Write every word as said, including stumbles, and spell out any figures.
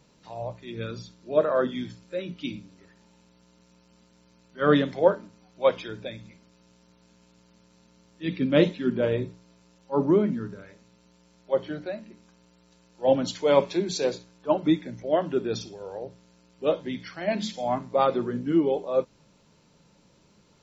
is, what are you thinking? Very important, what you're thinking. It can make your day or ruin your day, what you're thinking. Romans twelve two says, don't be conformed to this world, but be transformed by the renewal of